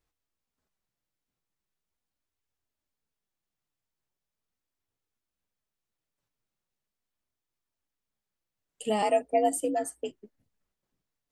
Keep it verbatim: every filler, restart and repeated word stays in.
Claro, queda así más rico.